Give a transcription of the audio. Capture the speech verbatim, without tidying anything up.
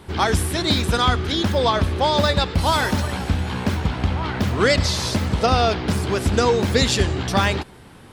Our cities and our people are falling apart. Rich thugs with no vision trying